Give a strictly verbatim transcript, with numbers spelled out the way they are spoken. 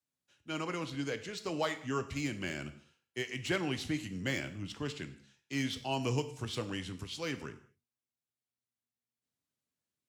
No, nobody wants to do that. Just the white European man, generally speaking, man who's Christian, is on the hook for some reason for slavery.